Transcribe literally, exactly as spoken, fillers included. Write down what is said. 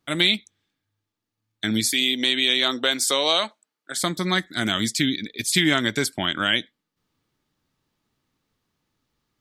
out of me, and we see maybe a young Ben Solo or something like. I know he's too. It's too young at this point, right?